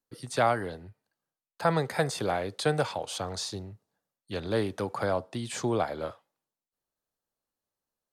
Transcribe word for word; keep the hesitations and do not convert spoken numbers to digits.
一家人，他们看起来真的好伤心，眼泪都快要滴出来了。